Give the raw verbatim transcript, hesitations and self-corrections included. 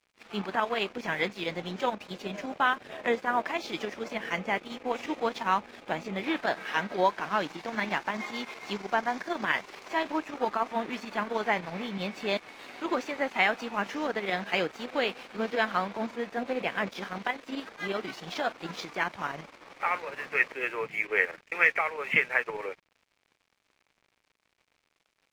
订不到位、不想人挤人的民众提前出发。二十三号开始就出现寒假第一波出国潮，短线的日本、韩国、港澳以及东南亚班机几乎班班客满。下一波出国高峰预计将落在农历年前。如果现在才要计划出游的人还有机会，因为对岸航空公司增飞两岸直航班机，也有旅行社临时加团。大陆还是最最多机会了，因为大陆的线太多了。